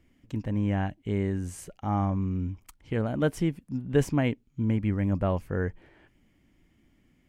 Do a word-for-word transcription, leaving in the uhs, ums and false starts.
Quintanilla is, um, here, let, let's see if this might maybe ring a bell for